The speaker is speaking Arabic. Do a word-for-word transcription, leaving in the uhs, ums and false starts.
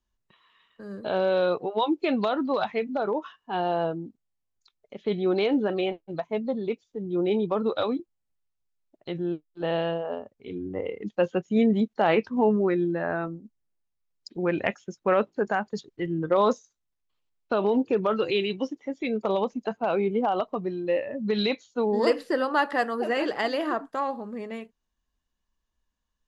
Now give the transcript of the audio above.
مم. أه وممكن برضو أحب أروح أه في اليونان. زمان بحب اللبس اليوناني برضو قوي. ال- ال- الفساتين دي بتاعتهم وال والأكسسوارات بتاعت الراس. فممكن برضو يعني بصي تحسي ان طلباتي تافهة قوي ليها علاقة بال... باللبس و... اللبس اللي هما كانوا زي الآلهة بتوعهم هناك.